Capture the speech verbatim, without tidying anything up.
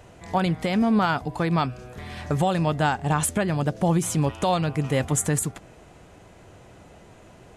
onim temama u kojima volimo da raspravljamo, da povisimo ton, gde postoje su